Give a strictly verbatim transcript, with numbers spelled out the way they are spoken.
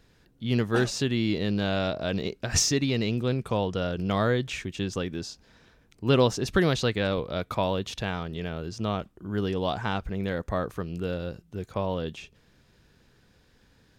university in uh, an, a city in England called uh, Norwich, which is like this little, it's pretty much like a, a college town, you know. There's not really a lot happening there apart from the, the college.